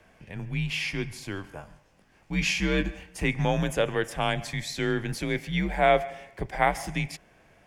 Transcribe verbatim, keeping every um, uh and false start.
and we should serve them. We should take moments out of our time to serve. And so if you have capacity to